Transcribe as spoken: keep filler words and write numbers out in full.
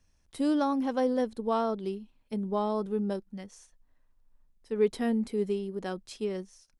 Too long have I lived wildly, in wild remoteness, to return to thee without tears.